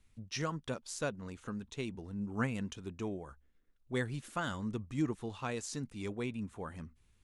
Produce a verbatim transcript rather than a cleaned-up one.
jumped up suddenly from the table and ran to the door, where he found the beautiful Hyacinthia waiting for him.